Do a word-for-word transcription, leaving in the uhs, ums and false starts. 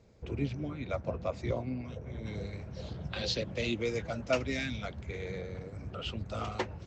turismo y la aportación eh, a ese P I B de Cantabria, en la que resulta